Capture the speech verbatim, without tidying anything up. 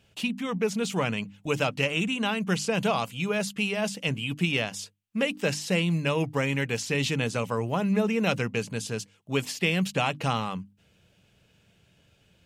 Keep your business running with up to eighty-nine percent off U S P S and U P S. Make the same no-brainer decision as over one million other businesses with Stamps dot com.